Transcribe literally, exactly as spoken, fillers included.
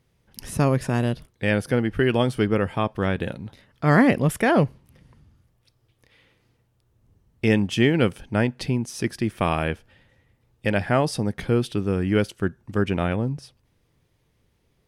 So excited. And it's going to be pretty long, so we better hop right in. All right, let's go. In June of nineteen sixty-five, in a house on the coast of the U S Virgin Islands,